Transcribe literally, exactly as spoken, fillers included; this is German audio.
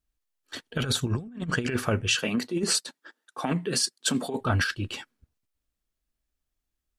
Da das Volumen im Regelfall beschränkt ist, kommt es zum Druckanstieg.